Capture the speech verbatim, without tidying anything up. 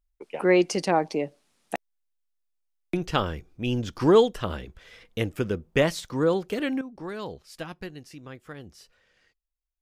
Okay. Great to talk to you. Bye. Time means grill time. And for the best grill, get a new grill. Stop in and see my friends.